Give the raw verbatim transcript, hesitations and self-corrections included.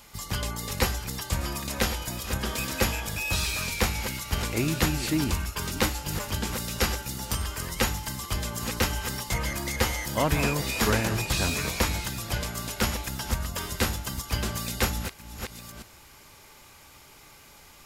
A B C. Audio Grand Central.